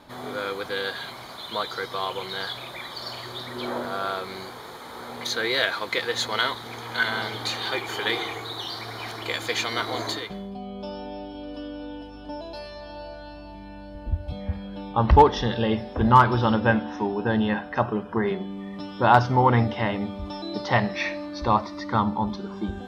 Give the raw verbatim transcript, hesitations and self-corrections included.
with a, with a micro barb on there. Um, so yeah, I'll get this one out and hopefully get a fish on that one too. Unfortunately, the night was uneventful with only a couple of bream, but as morning came, the tench started to come onto the feed.